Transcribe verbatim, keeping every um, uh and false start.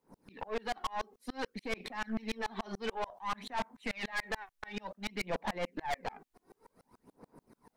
O yüzden altı şey kendiliğine hazır o ahşap şeylerden yok. Ne deniyor? Paletlerden.